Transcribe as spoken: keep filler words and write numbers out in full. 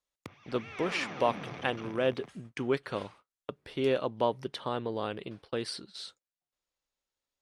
The bushbuck and red duiker appear above the timerline in places.